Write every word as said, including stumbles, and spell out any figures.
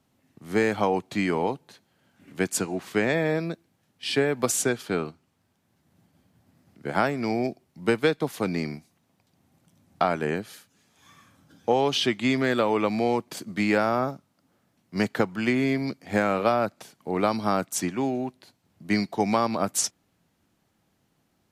והאותיות וצירופיהן שבספר. והיינו בבית אופנים. א', או שג' העולמות ביה מקבלים הערת עולם האצילות במקומם עצמם.